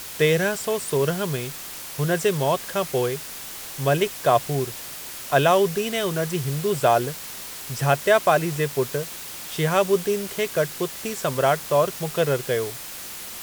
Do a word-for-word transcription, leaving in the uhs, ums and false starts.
तेरहं सौ सोरहं में हुन जे मौत खां पोइ, मलिक काफूर, अलाउद्दीन ऐं उन जी हिंदू ज़ाल झात्यापाली जे पुट शिहाबुद्दीन खे कठपुतली सम्राट तौरु मुक़ररु कयो।